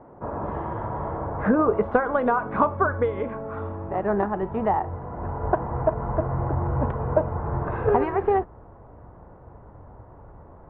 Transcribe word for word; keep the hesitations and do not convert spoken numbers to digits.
Who is certainly not comfort me. I don't know how to do that. Have you ever seen a